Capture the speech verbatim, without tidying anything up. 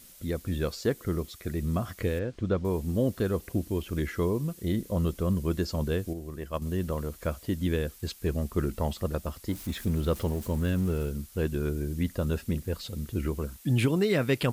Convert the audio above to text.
il y a plusieurs siècles, lorsque les Marquais, tout d'abord, montaient leurs troupeaux sur les chaumes et, en automne, redescendaient pour les ramener dans leur quartier d'hiver. Espérons que le temps sera de la partie, puisque nous attendons quand même euh, près de huit à neuf mille personnes ce jour-là. Une journée avec un